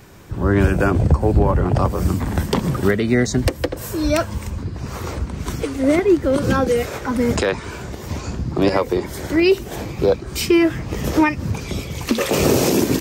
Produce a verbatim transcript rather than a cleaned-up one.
We're gonna dump cold water on top of them. Ready, Garrison? Yep. Ready, go. I'll do it. I'll do it. Okay. Let me help you. Three, yep. two, one.